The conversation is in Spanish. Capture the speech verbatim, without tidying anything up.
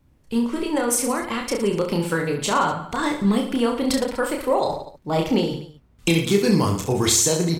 including those who aren't actively looking for a new job, but might be open to the perfect role, like me. In a given month, over seventy